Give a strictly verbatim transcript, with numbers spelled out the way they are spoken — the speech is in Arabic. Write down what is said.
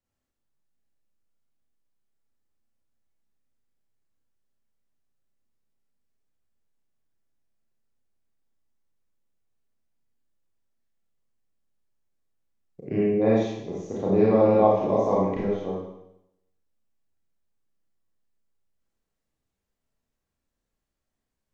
مم، ماشي، بس خلينا بقى نلعب في الأصعب من كده شوية.